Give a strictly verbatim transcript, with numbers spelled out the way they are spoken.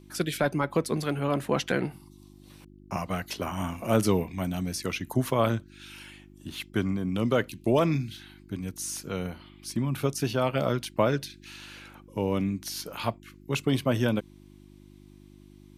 Kannst du dich vielleicht mal kurz unseren Hörern vorstellen? Aber klar. Also, mein Name ist Joshi Kufal. Ich bin in Nürnberg geboren, bin jetzt äh, siebenundvierzig Jahre alt, bald. Und habe ursprünglich mal hier an der